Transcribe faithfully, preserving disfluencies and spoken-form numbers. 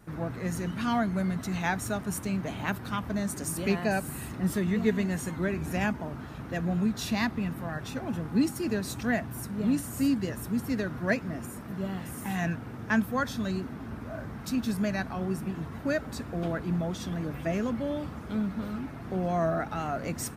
Work is empowering women to have self-esteem, to have confidence, to speak yes. up. And so you're yes. giving us a great example that when we champion for our children, we see their strengths. Yes. We see this. We see their greatness. Yes. And unfortunately, uh, teachers may not always be equipped or emotionally available mm-hmm. or uh, experienced.